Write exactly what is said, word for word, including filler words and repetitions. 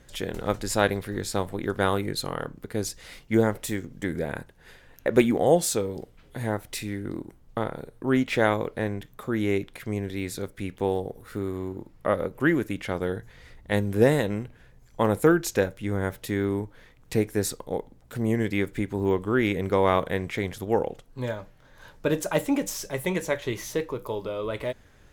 of deciding for yourself what your values are, because you have to do that. But you also have to uh, reach out and create communities of people who uh, agree with each other. And then on a third step, you have to take this community of people who agree and go out and change the world. Yeah. But it's, I think it's, I think it's actually cyclical though. Like I,